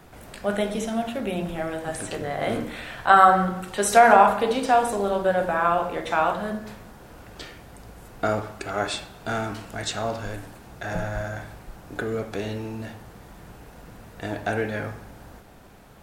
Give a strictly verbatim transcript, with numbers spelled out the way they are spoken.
Well, thank you so much for being here with us thank today. Um, to start off, could you tell us a little bit about your childhood? Oh, gosh. Um, my childhood. Uh, grew up in, uh, I don't know,